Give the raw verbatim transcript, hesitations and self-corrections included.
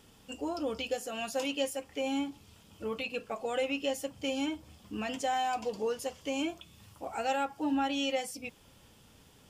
इनको रोटी का समोसा भी कह सकते हैं, रोटी के पकोड़े भी कह सकते हैं, मन चाहे आप वो बोल सकते हैं। और अगर आपको हमारी ये रेसिपी